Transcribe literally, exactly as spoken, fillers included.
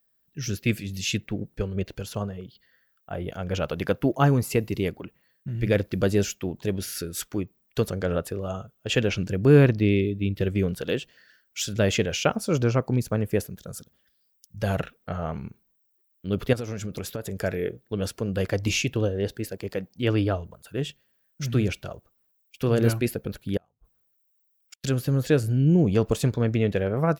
justifici, deși tu pe o anumită persoană ai, ai angajat. Adică tu ai un set de reguli mm-hmm. pe care te bazezi și tu trebuie să spui toți angajații la aceleași întrebări de, de interviu, înțelegi? Și să dai aceleași șanse și deja cum îi se manifestă întrânsele. Dar um, noi putem să ajungem într-o situație în care lumea spune, da, e ca deși tu l-ai ales pe ăsta, că, e ca el e alb, înțelegi? Și tu ești alb. Și tu l-ai ales pe ăsta pentru că e alb. Și trebuie să demonstrezi, nu, el pur și simplu mai bine intervievat,